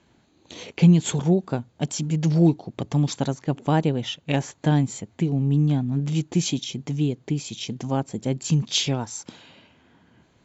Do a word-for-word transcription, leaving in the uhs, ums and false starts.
конец урока, а тебе двойку, потому что разговариваешь и останься ты у меня на две тысячи две тысячи двадцать один час